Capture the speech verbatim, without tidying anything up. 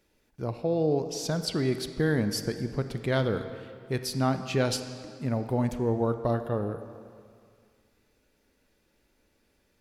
The whole sensory experience that you put together, it's not just, you know, going through a workbook or